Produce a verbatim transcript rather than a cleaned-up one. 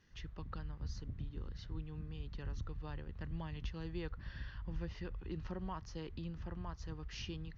пока на вас обиделась. Вы не умеете разговаривать. Нормальный человек. Информация и информация вообще не